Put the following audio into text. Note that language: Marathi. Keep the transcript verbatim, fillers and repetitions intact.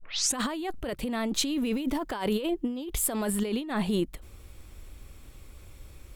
सहाय्यक प्रथिनांची विविध कार्ये नीट समजलेली नाहीत.